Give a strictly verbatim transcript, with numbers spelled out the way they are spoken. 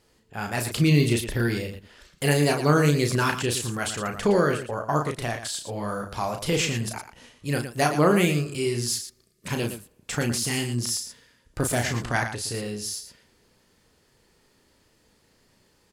um, as a community, just period. And I think that learning is not just from restaurateurs or architects or politicians. You know, that learning is kind of transcends professional practices.